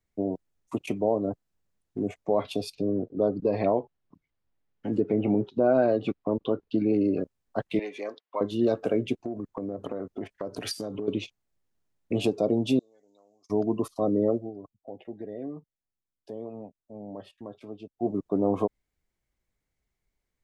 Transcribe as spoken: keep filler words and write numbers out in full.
no futebol, né? No esporte, assim, da vida real, depende muito da, de quanto aquele, aquele evento pode atrair de público, né? Para os patrocinadores injetarem dinheiro, né? Um jogo do Flamengo contra o Grêmio tem um- uma estimativa de público, né? Um jogo